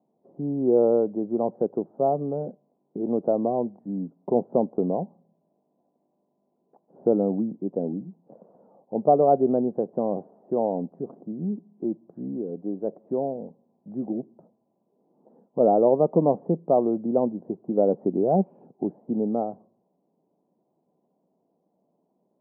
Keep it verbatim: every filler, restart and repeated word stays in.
Si euh, des violences faites aux femmes, et notamment du consentement, seul un oui est un oui. On parlera des manifestations en Turquie et puis euh, des actions du groupe. Voilà, alors on va commencer par le bilan du festival A C D H au cinéma